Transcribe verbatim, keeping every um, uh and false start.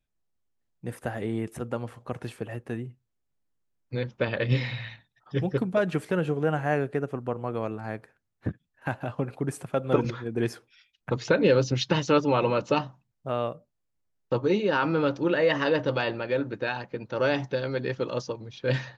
نفتح ايه؟ تصدق ما فكرتش في الحتة دي. نفتح ايه؟ ممكن بقى نشوف لنا شغلنا حاجة كده في البرمجة ولا حاجة. ونكون استفدنا من طب اللي بندرسه. طب ثانية بس، مش انت حسابات ومعلومات صح؟ اه. طب ايه يا عم، ما تقول اي حاجة تبع المجال بتاعك، انت رايح تعمل ايه في القصب؟ مش فاهم.